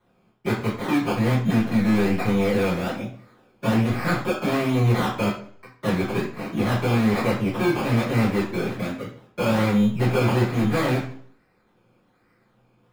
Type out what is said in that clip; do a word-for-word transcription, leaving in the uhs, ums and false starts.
It's a true commitment to do anything anyway. But you have to own your stuff as a truth. You have to own your stuff. You could say it as a truth, frankly. Um, because if you don't,